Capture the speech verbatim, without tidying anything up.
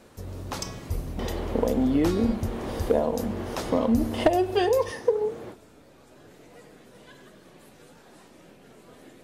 When you fell from heaven.